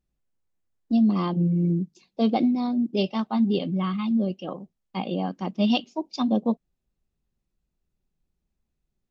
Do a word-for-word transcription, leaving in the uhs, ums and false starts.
Nhưng mà ừm, tôi vẫn ờ, đề cao quan điểm là hai người kiểu phải ờ, cảm thấy hạnh phúc trong cái cuộc